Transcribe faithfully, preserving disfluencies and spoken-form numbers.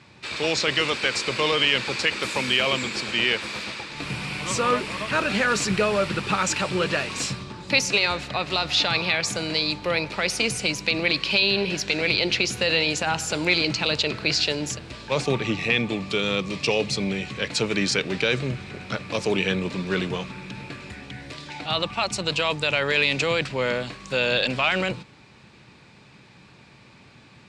To also give it that stability and protect it from the elements of the air. So, how did Harrison go over the past couple of days? Personally, I've, I've loved showing Harrison the brewing process. He's been really keen, he's been really interested, and he's asked some really intelligent questions. I thought he handled uh, the jobs and the activities that we gave him. I thought he handled them really well. Uh, the parts of the job that I really enjoyed were the environment,